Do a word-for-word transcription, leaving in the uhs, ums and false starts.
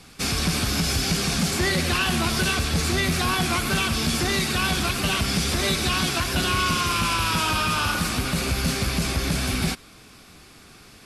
Sri Akal Bhaktanath, Sri Akal Bhaktanath, Sri Akal Bhaktanath, Sri Akal Bhaktanath.